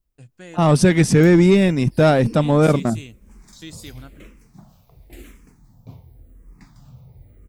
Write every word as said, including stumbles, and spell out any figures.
Ah, o Espero. sea que se ve bien y está, está Sí, sí, moderna. sí. Sí, sí, es una película.